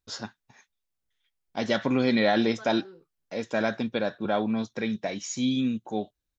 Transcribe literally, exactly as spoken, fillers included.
O sea, allá por lo general está, Cuando, está la temperatura a unos treinta y cinco,